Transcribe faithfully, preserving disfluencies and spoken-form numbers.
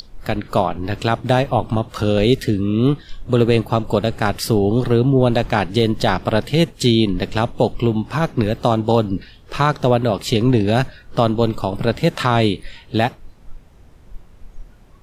กันก่อนนะครับได้ออกมาเผยถึงบริเวณความกดอากาศสูงหรือมวลอากาศเย็นจากประเทศจีนนะครับปกคลุมภาคเหนือตอนบนภาคตะวันออกเฉียงเหนือตอนบนของประเทศไทยและ